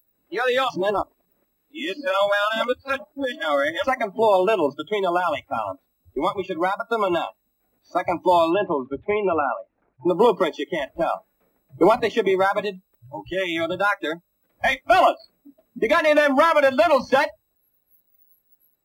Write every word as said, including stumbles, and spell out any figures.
You're the oarsman. Yes, sir. Well, I'm a such fish over here. Second floor lintels between the lally columns. You want we should rabbit them or not? Second floor lintels between the lally. From the blueprints, you can't tell. You want they should be rabbited? Okay, you're the doctor. Hey, fellas! You got any of them rabbited lintels set?